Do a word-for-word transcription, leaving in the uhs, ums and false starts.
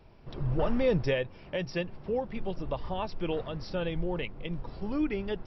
One man dead and sent four people to the hospital on Sunday morning, including a